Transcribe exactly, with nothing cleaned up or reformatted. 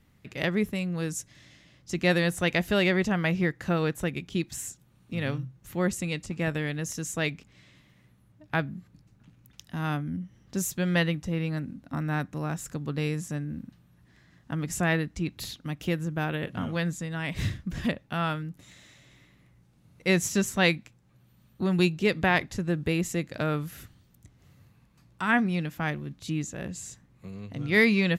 Like everything was together. It's like I feel like every time I hear Co, it's like it keeps, you know, mm-hmm. forcing it together, and it's just like I've um just been meditating on on that the last couple of days, and I'm excited to teach my kids about it yeah. on Wednesday night. But um it's just like when we get back to the basic of I'm unified with Jesus mm-hmm. and you're unified